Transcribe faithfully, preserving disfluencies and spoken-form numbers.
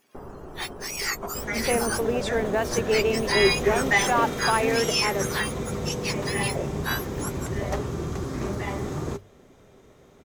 Salem police are investigating a gunshot fired at a